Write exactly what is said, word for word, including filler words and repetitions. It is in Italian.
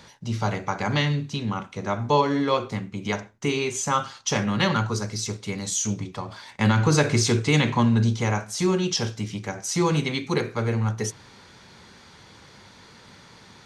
di fare pagamenti, marche da bollo, tempi di attesa, cioè non è una cosa che si ottiene subito, è una cosa che si ottiene con dichiarazioni, certificazioni, devi pure avere una testa